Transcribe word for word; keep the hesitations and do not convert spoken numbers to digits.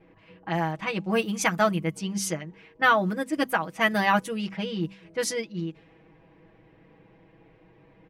呃，它也不会影响到你的精神。那我们的这个早餐呢，要注意可以就是以